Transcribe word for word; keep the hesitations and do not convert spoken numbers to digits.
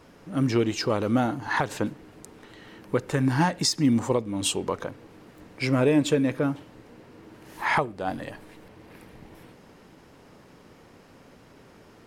أم جوري شوالما حرفا والتنها اسمي مفرد منصوبة كان جماريان شانيكا حودانية